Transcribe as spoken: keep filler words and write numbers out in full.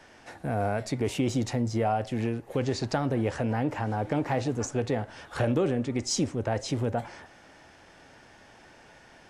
呃，这个学习成绩啊，就是或者是长得也很难看啊。刚开始的时候这样，很多人这个欺负他，欺负他。